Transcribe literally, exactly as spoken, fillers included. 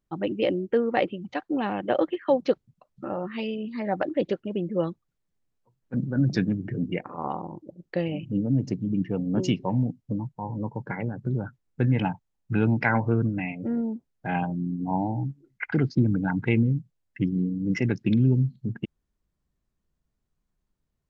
ở bệnh viện tư vậy thì chắc là đỡ cái khâu trực, ờ, hay hay là vẫn phải trực như bình thường? vẫn vẫn là trực như bình thường chị ạ. Ờ, ok. Mình vẫn là trực như bình thường, nó Ừ. chỉ có một nó có nó có cái là tức là tất nhiên là lương cao hơn này, Ừ. và nó tức là khi mà mình làm thêm ấy thì mình sẽ được tính lương thì